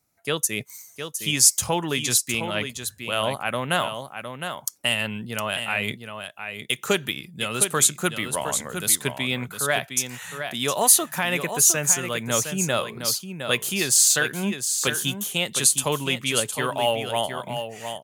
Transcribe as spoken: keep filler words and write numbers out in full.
guilty, guilty. He's totally He's just being totally like, just being well, like, I don't know, well, I don't know. And you know, and, I, you know, I, it could be, you know, this person could be wrong, or this could be incorrect. But you also kind of get the sense that like, no, he knows, no, he knows, like he is certain, but he can't just totally be like, you're all wrong. You're all wrong.